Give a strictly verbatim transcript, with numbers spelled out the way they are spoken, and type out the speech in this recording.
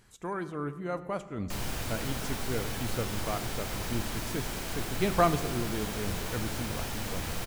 stories, or if you have questions, uh, eight six zero, two seven five, seven two six six. We can't promise that we will be able to answer every single question.